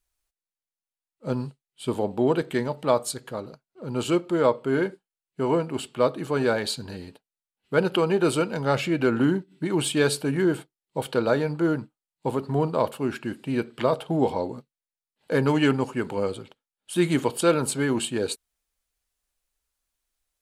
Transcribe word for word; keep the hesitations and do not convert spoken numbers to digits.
En se verboden kinger plaatsen kallen, en zo peu à peu gerunt us plat iver jijsenheid. Wenn het er niet zo'n engageerde lui wie us jeste juf, of de leienbeun, of het mondachtfrühstück, die het plat hoer houden. En nu je nog gebruizeld. Zie je vertellen twee us jeste.